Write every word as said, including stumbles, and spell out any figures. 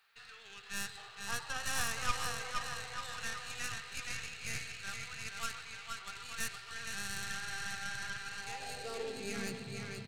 أفلا ينظرون إلى الإبل كيف خلقت وإلى السماء كيف رفعت